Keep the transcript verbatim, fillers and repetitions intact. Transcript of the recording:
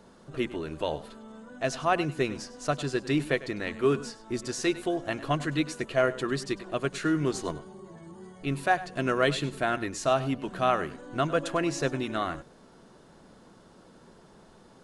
people involved, as hiding things, such as a defect in their goods, is deceitful and contradicts the characteristic of a true Muslim. In fact, a narration found in Sahih Bukhari, number twenty seventy-nine,